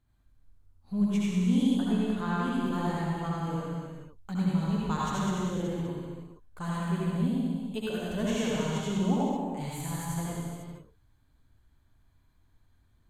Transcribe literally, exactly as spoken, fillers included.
હું જૂની અને ખાલી દીવાદારીમાં ગયો અને મને પાછળ જોતો રહ્યો કારણ કે મને એક અદૃશ્ય રાજકીયનો અહેસાસ થયો.